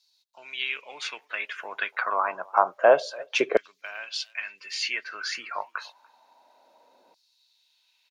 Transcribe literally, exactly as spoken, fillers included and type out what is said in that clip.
O'Meal also played for the Carolina Panthers, Chicago Bears, and the Seattle Seahawks.